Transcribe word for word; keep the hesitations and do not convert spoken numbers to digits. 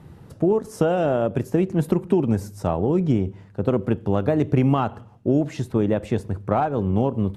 Спор с представителями структурной социологии, которые предполагали примат общества или общественных правил, норм над